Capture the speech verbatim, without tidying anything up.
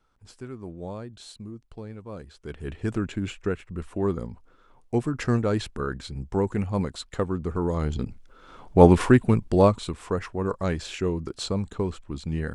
Instead of the wide, smooth plain of ice that had hitherto stretched before them, overturned icebergs and broken hummocks covered the horizon, while the frequent blocks of freshwater ice showed that some coast was near.